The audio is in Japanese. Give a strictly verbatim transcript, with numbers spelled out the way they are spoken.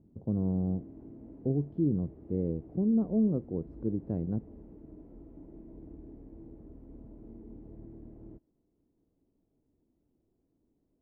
この大きいのって、こんな音楽を作りたいなって